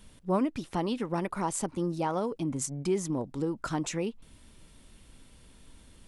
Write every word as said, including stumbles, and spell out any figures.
Won't it be funny to run across something yellow in this dismal blue country?